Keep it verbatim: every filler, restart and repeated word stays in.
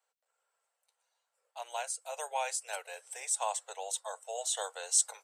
Unless otherwise noted, these hospitals are full-service,